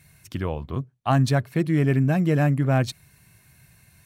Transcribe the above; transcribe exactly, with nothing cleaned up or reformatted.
etkili oldu, ancak F E D üyelerinden gelen güvercin